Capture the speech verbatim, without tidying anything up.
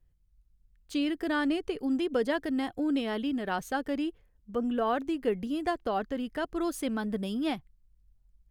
चिर कराने ते उं'दी वजह कन्नै होने आह्‌ली नरासा करी बंगलौर दी गड्डियें दा तौर तरीका भरोसेमंद नेईं ऐ।